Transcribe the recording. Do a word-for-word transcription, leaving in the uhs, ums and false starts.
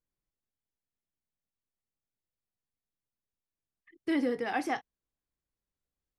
对对对，而且